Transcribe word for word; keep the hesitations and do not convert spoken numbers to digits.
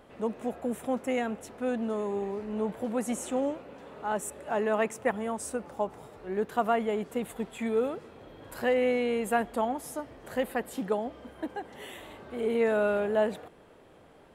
Donc pour confronter un petit peu nos, nos propositions à, à leur expérience propre. Le travail a été fructueux, très intense, très fatigant. Et euh, là,